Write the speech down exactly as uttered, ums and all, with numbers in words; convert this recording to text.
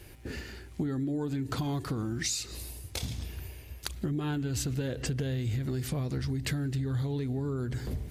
We are more than conquerors. Remind us of that today, Heavenly Father, as we turn to your holy word.